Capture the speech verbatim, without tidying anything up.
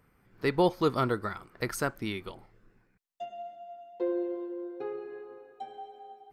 They both live underground, except the eagle.